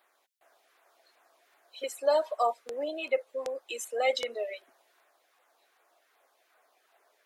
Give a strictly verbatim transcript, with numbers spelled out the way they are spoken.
His love of Winnie the Pooh is legendary.